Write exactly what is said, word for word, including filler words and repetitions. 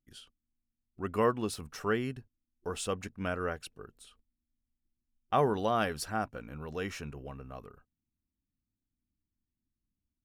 regardless of trade or subject matter experts. Our lives happen in relation to one another.